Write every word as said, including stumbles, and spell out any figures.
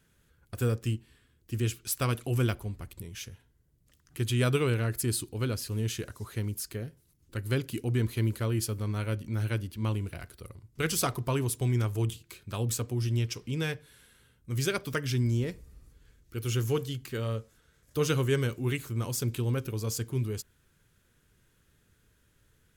A teda ty, ty vieš stavať oveľa kompaktnejšie. Keďže jadrové reakcie sú oveľa silnejšie ako chemické, tak veľký objem chemikálií sa dá nahradiť, nahradiť malým reaktorom. Prečo sa ako palivo spomína vodík? Dalo by sa použiť niečo iné? No vyzerá to tak, že nie, pretože vodík, to, že ho vieme urýchliť na osem kilometrov za sekundu, je